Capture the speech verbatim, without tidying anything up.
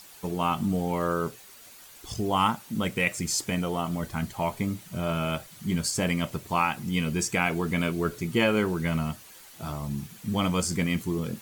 a lot more plot. Like they actually spend a lot more time talking, uh, you know, setting up the plot. You know, this guy, we're going to work together. We're going to, um, one of us is going to influence,